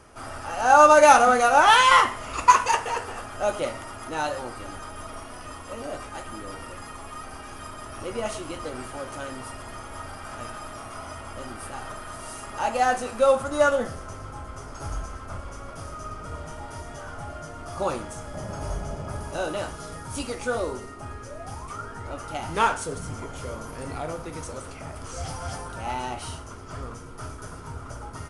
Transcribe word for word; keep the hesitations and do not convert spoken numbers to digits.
Oh my god, oh my god, ah! Okay, now it won't kill me. Hey look, I can go over there. Maybe I should get there before times like, doesn't stop. I got to go for the other. Coins. Oh no. Secret trove of cash. Not so secret trove, and I don't think it's of cash. Cash.